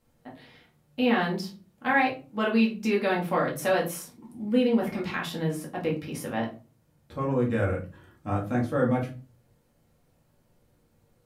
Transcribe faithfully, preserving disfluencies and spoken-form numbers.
And, all right, what do we do going forward? So it's leading with compassion is a big piece of it. Totally get it. Uh, thanks very much.